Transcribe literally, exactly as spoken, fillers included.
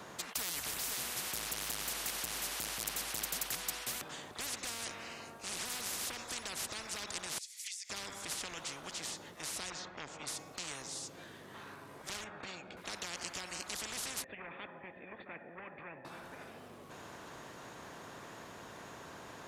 This guy, he has something that stands out in his physical physiology, which is the size of his ears. Very big. That guy, he can, if he listens to your heartbeat, it looks like war drum.